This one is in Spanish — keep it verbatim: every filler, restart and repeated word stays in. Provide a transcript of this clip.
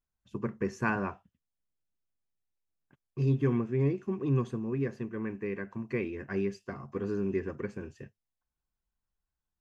súper pesada. Y yo me fui ahí como- y no se movía, simplemente era como que ahí, ahí estaba, pero se sentía esa presencia.